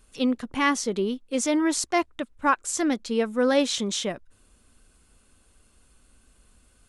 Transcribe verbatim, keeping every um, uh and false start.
in capacity is in respect of proximity of relationship.